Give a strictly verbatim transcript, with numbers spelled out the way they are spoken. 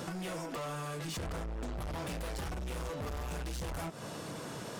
I'm your body shaker. I'ma make a jam your body shaker.